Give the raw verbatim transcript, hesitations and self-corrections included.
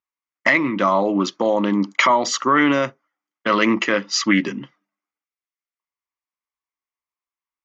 Engdahl was born in Karlskrona, Blekinge, Sweden.